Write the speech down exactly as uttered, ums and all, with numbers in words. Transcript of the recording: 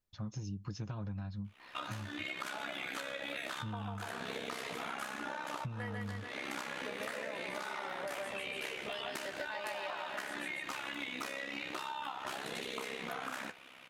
说自己不知道的那种。嗯嗯嗯。那那那那有没有